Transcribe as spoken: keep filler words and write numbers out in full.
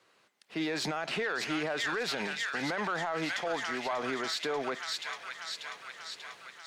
He is not here. He has risen. Remember how he told you while he was still with you.